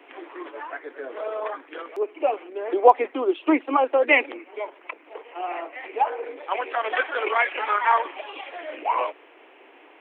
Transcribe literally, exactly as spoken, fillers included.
What's up, man? We walking through the street. Somebody start dancing. Uh, yeah. I want y'all to look to the right from my house.